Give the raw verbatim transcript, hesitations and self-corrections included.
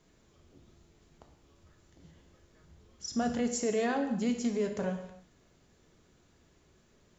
смотреть сериал дети ветра